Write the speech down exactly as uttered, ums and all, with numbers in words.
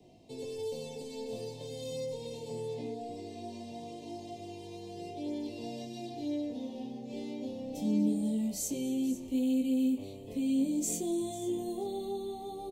Mercy, pity, peace, and love.